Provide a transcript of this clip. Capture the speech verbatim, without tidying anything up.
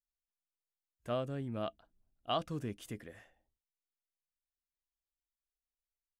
ただいま、後で来てくれ。